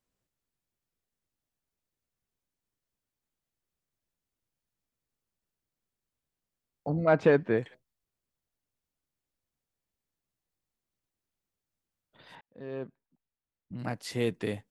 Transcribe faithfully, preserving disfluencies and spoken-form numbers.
Un machete. Eh, un machete.